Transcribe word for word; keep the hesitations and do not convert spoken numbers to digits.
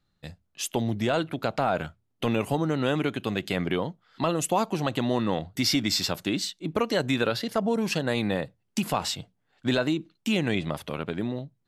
στο Μουντιάλ του Κατάρ τον ερχόμενο Νοέμβριο και τον Δεκέμβριο, μάλλον στο άκουσμα και μόνο της είδησης αυτής, η πρώτη αντίδραση θα μπορούσε να είναι τι φάση. Δηλαδή, τι εννοείς με αυτό, ρε παιδί μου?